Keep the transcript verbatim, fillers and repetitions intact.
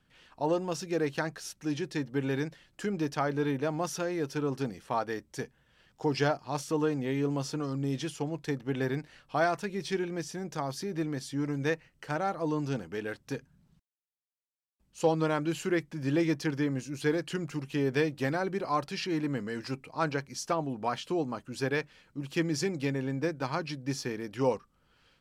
Alınması gereken kısıtlayıcı tedbirlerin tüm detaylarıyla masaya yatırıldığını ifade etti. Koca, hastalığın yayılmasını önleyici somut tedbirlerin hayata geçirilmesinin tavsiye edilmesi yönünde karar alındığını belirtti. Son dönemde sürekli dile getirdiğimiz üzere tüm Türkiye'de genel bir artış eğilimi mevcut. Ancak İstanbul başta olmak üzere ülkemizin genelinde daha ciddi seyrediyor.